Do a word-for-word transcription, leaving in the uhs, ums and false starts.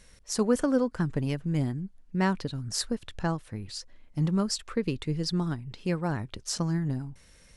So with a little company of men, mounted on swift palfreys, and most privy to his mind, he arrived at Salerno.